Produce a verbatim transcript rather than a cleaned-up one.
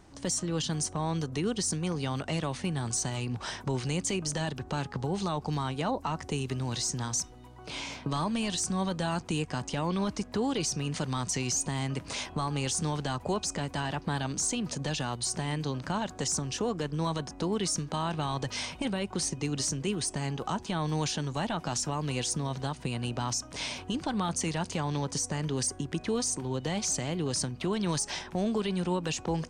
Atvesļošanas fonda divdesmit miljonu eiro finansējumu. Būvniecības darbi parka būvlaukumā jau aktīvi norisinās. Valmieras novadā tiek atjaunoti turisma informācijas stendi. Valmieras novadā kopskaitā ir apmēram simt dažādu stendu un kartes, un šogad novada turisma pārvalde ir veikusi divdesmit divu stendu atjaunošanu vairākās Valmieras novada apvienībās. Informācija ir atjaunota stendos Ipiķos, Lodē, Sēļos un Ķoņos, Unguriņu robežu punktā